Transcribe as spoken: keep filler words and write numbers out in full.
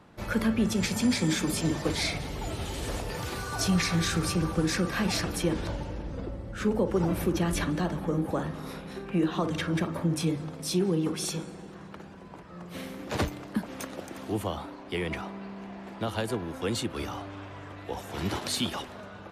可他毕竟是精神属性的魂师，精神属性的魂兽太少见了。如果不能附加强大的魂环，宇浩的成长空间极为有限。无妨，严院长，那孩子武魂系不要，我魂导系要。